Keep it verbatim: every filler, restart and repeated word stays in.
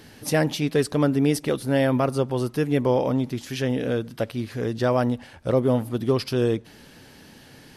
Policjanci to jest komendy miejskie oceniają bardzo pozytywnie, bo oni tych ćwiczeń, takich działań robią w Bydgoszczy